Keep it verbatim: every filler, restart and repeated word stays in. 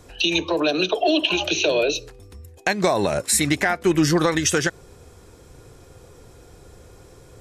tinha problemas com outras pessoas. Angola, Sindicato dos Jornalistas